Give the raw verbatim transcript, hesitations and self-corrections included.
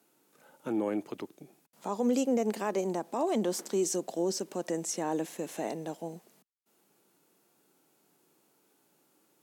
an neuen Produkten. Warum liegen denn gerade in der Bauindustrie so große Potenziale für Veränderung?